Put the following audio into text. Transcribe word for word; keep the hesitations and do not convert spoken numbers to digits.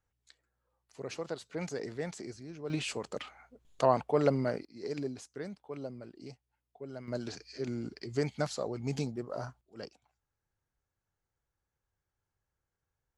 For a shorter sprint the events is usually shorter. طبعا كل ما يقل السبرنت كل ما الايه كل ما الايفنت نفسه او الميتنج بيبقى قليل.